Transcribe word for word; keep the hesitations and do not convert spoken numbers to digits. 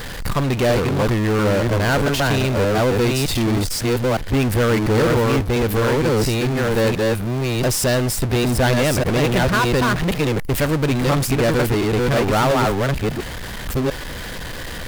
come together, whether you're a, an average team that elevates to stable, being very good, or being a very good team that, that ascends to being dynamic. I mean, it can happen if everybody comes together, they, they kind of rally around it.